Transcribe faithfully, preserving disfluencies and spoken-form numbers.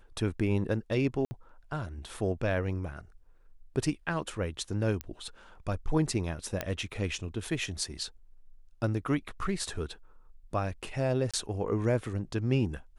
to have been an able and forbearing man, but he outraged the nobles by pointing out their educational deficiencies, and the Greek priesthood by a careless or irreverent demeanour